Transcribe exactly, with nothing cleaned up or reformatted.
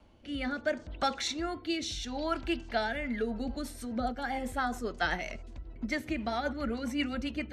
कि यहाँ पर पक्षियों के शोर के कारण लोगों को सुबह का एहसास होता है, जिसके बाद वो रोजी रोटी की